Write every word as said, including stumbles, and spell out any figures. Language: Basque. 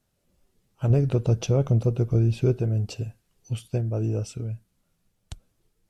Anekdotatxo bat kontatuko dizuet hementxe, uzten badidazue.